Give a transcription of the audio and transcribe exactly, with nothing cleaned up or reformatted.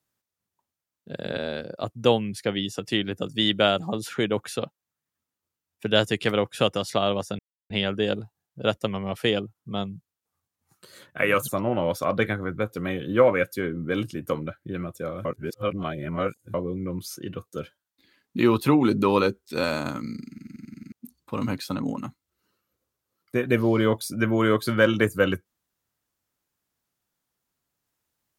eh, att de ska visa tydligt att vi bär halsskydd också. För där tycker jag väl också att det har slarvats en hel del. Rätta mig om jag har fel, men nej, jag tror någon av oss hade kanske varit bättre, men jag vet ju väldigt lite om det i och med att jag har hört mig av ungdomsidrotter. Det är otroligt dåligt eh, på de högsta nivåerna. Det, det, vore ju också, det vore ju också väldigt, väldigt